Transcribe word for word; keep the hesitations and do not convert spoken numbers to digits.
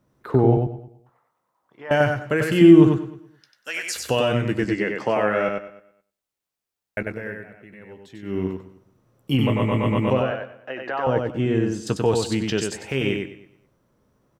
cool. Yeah, but if you like, it's fun because you get Clara and they're not being able to emote. But Dalek is supposed to be just hate.